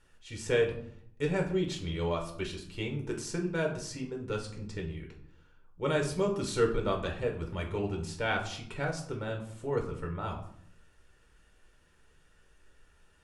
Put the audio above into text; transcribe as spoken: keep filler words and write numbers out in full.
She said, "It hath reached me, O auspicious king, that Sinbad the seaman thus continued. When I smote the serpent on the head with my golden staff, she cast the man forth of her mouth.